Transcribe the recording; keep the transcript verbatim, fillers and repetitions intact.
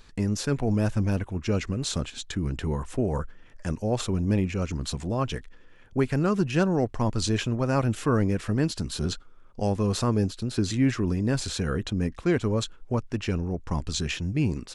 In simple mathematical judgments such as two and two are four, and also in many judgments of logic, we can know the general proposition without inferring it from instances, although some instance is usually necessary to make clear to us what the general proposition means.